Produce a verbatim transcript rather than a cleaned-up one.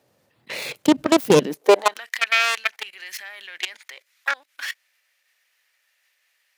¿Qué prefieres, tener la cara de la tigresa del oriente o